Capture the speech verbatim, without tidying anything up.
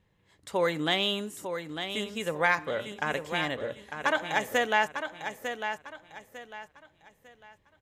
Tory Lanez, Tory Lanez, he's a rapper out of Canada. I don't. I said last. I don't. I said last. I don't. I said last. I don't. I said last.